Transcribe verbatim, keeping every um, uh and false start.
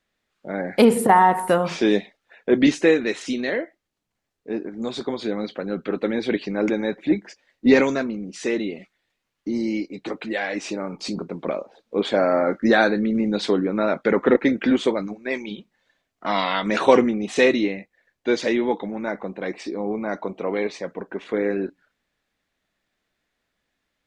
Ah, Exacto. sí. Eh, ¿Viste The Sinner? Eh, no sé cómo se llama en español, pero también es original de Netflix y era una miniserie. Y, y creo que ya hicieron cinco temporadas. O sea, ya de mini no se volvió nada. Pero creo que incluso ganó un Emmy a mejor miniserie. Entonces ahí hubo como una contradicción, una controversia, porque fue el,